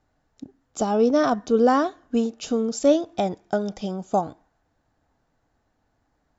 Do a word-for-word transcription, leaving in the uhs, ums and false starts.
Zarinah Abdullah Wee Choon Seng and Ng Teng Fong